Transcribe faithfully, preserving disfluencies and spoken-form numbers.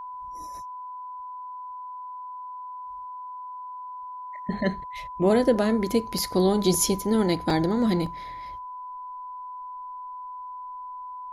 Bu arada ben bir tek psikoloğun cinsiyetine örnek verdim ama hani